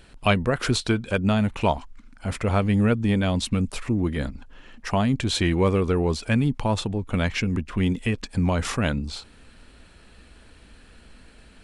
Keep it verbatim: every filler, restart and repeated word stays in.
I breakfasted at nine o'clock after having read the announcement through again, trying to see whether there was any possible connection between it and my friends.